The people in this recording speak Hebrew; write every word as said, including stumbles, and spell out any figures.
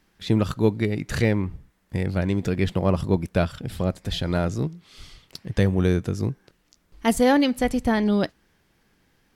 מבקשים לחגוג איתכם, ואני מתרגש נורא לחגוג איתך, אפרת, את השנה הזו, את היום הולדת הזו. אז היום נמצאת איתנו